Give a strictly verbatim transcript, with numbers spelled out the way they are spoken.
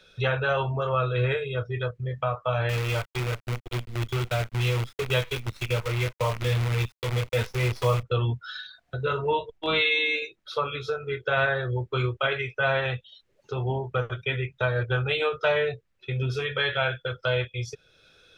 ज्यादा उम्र वाले हैं या फिर अपने पापा है या फिर अपने कोई बुजुर्ग आदमी है उसको जाके पूछेगा भाई ये प्रॉब्लम है इसको मैं कैसे सॉल्व करूं। अगर वो कोई सॉल्यूशन देता है, वो कोई उपाय देता है तो वो करके देखता है, अगर नहीं होता है फिर दूसरी बार ट्राई करता है, तीसरी